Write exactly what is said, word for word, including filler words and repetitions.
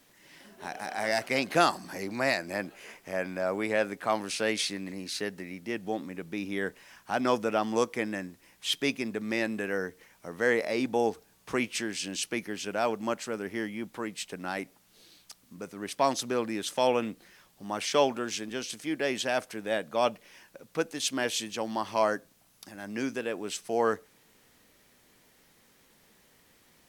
I, I, I can't come. Amen. And and uh, we had the conversation, and he said that he did want me to be here. I know that I'm looking and speaking to men that are, are very able preachers and speakers that I would much rather hear you preach tonight. But the responsibility has fallen on my shoulders. And just a few days after that, God put this message on my heart, and I knew that it was for